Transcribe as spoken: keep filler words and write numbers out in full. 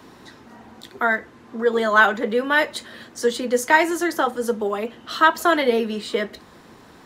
aren't really allowed to do much. So she disguises herself as a boy, hops on a Navy ship,